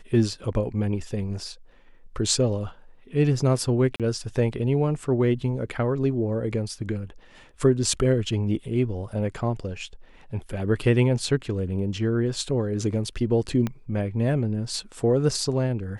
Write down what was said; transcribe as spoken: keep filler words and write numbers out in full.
is about many things. Priscilla, it is not so wicked as to thank anyone for waging a cowardly war against the good, for disparaging the able and accomplished, and fabricating and circulating injurious stories against people too magnanimous for the slander,